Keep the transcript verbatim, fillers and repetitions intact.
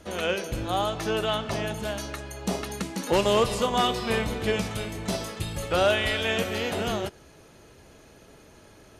Hatıran yeter, unutmak mümkün mü böyle bir